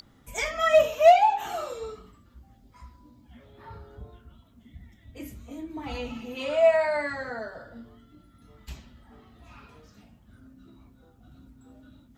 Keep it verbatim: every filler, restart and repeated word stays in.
In my hair! It's in my hair!